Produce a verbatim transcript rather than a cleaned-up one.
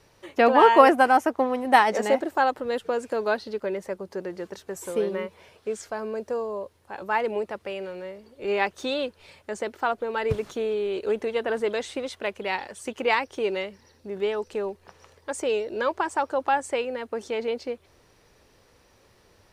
De alguma claro. coisa da nossa comunidade, eu né? Eu sempre falo pro meu esposo que eu gosto de conhecer a cultura de outras pessoas, Sim. né? Isso faz muito, vale muito a pena, né? E aqui, eu sempre falo pro meu marido que o intuito é trazer meus filhos para criar, se criar aqui, né? Viver o que eu, assim, não passar o que eu passei, né? Porque a gente